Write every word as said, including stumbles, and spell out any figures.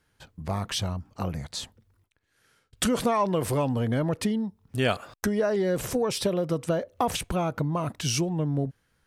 waakzaam, alert. Terug naar andere veranderingen, Martien. Ja. Kun jij je voorstellen dat wij afspraken maakten zonder mobiel